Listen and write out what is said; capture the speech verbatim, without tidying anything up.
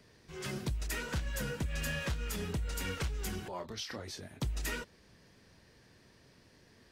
Barbra Streisand.